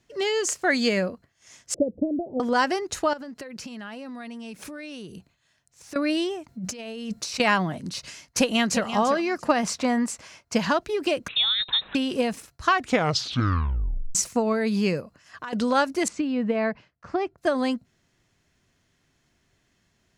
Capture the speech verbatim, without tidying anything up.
news for you. September eleventh, twelfth, and thirteenth, I am running a free three-day challenge to answer, to answer all your questions, to help you get see if podcasting is for you. I'd love to see you there. Click the link